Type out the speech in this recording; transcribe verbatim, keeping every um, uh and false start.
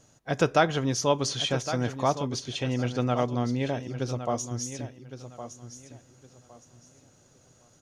Это также внесло бы существенный вклад в обеспечение международного мира и безопасности.